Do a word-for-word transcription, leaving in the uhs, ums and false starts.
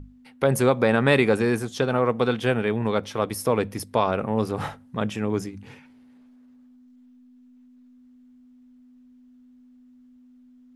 Penso, vabbè, in America se succede una roba del genere, uno caccia la pistola e ti spara, non lo so, immagino così.